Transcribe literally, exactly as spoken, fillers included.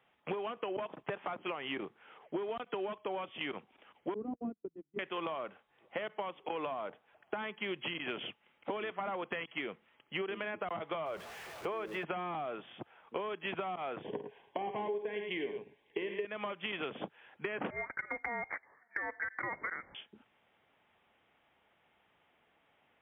We want to walk steadfastly on you. We want to walk towards you. We don't want to deviate, O Lord. Help us, O Lord. Thank you, Jesus. Holy Father, we thank you. You remain our God. Oh, Jesus. Oh, Jesus. Papa, we thank you. In the name of Jesus. There's